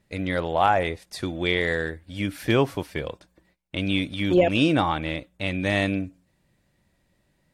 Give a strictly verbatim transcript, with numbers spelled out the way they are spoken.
in your life to where you feel fulfilled and you, you yep. lean on it, and then